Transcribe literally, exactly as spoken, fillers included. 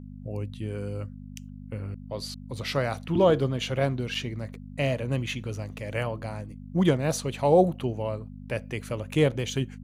hogy az, az a saját tulajdon, és a rendőrségnek erre nem is igazán kell reagálni. Ugyanez, hogyha autóval tették fel a kérdést, hogy